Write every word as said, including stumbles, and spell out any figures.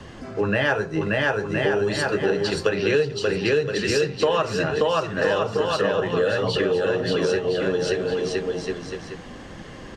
O nerd, o nerd, o nerd, o estudante brilhante, brilhante, ele se torna, torna, é uma profissão brilhante,